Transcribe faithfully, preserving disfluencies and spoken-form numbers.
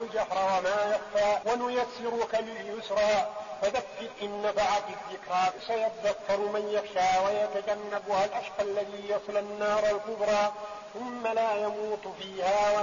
الجهر وما يخفى ونيسرك لليسرى فذكر إن نفعت الذكرى سيذكر من يخشى ويتجنبها الأشقى الذي يصلى النار الكبرى ثم لا يموت فيها